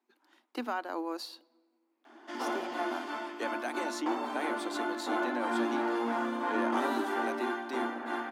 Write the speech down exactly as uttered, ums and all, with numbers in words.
Det var der jo også. Jamen der kan jeg sige, der kan jeg jo så simpelthen sige, den er jo så helt øh, anderledes, eller det, det,